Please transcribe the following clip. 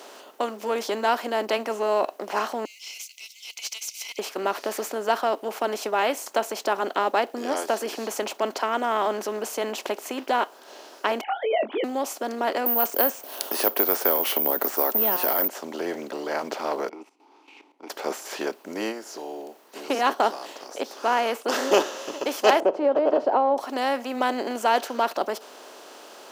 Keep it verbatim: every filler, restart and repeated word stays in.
Und wo ich im Nachhinein denke, so, warum hätte ich das fertig gemacht? Das ist eine Sache, wovon ich weiß, dass ich daran arbeiten muss, ja, dass ich ein bisschen spontaner und so ein bisschen flexibler reagieren muss, wenn mal irgendwas ist. Ich habe dir das ja auch schon mal gesagt, ja. dass ich eins im Leben gelernt habe, es passiert nie so, wie du ja, es geplant hast. Ich weiß. Ich weiß theoretisch auch, ne, wie man einen Salto macht, aber ich